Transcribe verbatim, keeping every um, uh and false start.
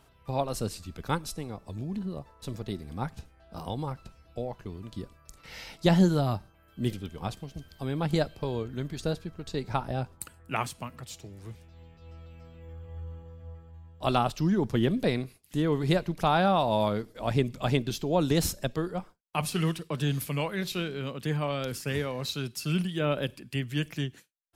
forholder sig til de begrænsninger og muligheder, som fordeling af magt og afmagt over kloden giver. Jeg hedder Mikkel Vedby Rasmussen, og med mig her på Lyngby Stadsbibliotek har jeg Lars Bankert Struve. Og Lars, du er jo på hjemmebane. Det er jo her, du plejer at, at, hente, at hente store læs af bøger. Absolut, og det er en fornøjelse, og det har sagde jeg også tidligere, at det er virkelig